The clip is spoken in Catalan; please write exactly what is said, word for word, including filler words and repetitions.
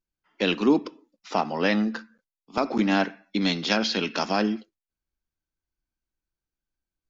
El grup famolenc va cuinar i menjar-se el cavall